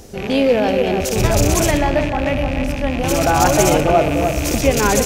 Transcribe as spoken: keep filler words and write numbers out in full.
தீவிரவாதி எனக்கு ஊரில் இல்லாத பொண்டாட்டி என்னோட ஆசை ஏதோ அது நான்